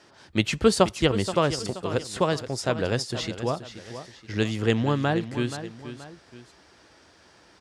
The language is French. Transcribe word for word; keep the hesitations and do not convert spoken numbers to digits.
Mais tu peux sortir, mais, tu peux mais sortir, sois, mais sois, sois responsable, reste chez toi. Je le vivrai moins mal que...